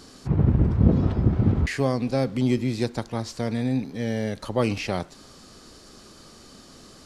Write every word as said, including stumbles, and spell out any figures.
Şu anda bin yedi yüz yataklı hastanenin e, kaba inşaat